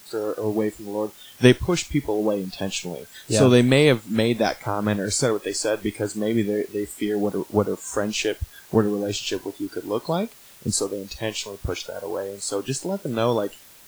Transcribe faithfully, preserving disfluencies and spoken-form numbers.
or, or away from the Lord, they push people away intentionally. Yeah. So they may have made that comment or said what they said because maybe they they fear what a, what a friendship, what a relationship with you could look like, and so they intentionally push that away. And so just let them know, like,